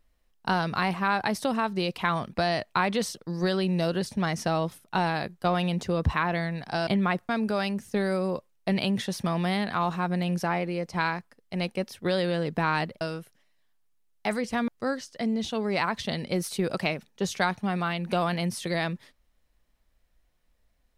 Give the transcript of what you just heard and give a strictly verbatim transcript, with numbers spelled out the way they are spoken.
Um, I have, I still have the account, but I just really noticed myself uh, going into a pattern of, in my, if I'm going through an anxious moment, I'll have an anxiety attack, and it gets really, really bad. Of every time, my first initial reaction is to, okay, distract my mind, go on Instagram,